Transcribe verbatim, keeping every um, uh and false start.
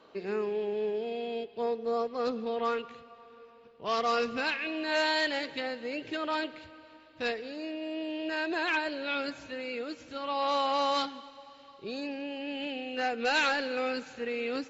أنقض ظهرك ورفعنا لك ذكرك فإن مع العسر يسرا إن مع العسر يسرا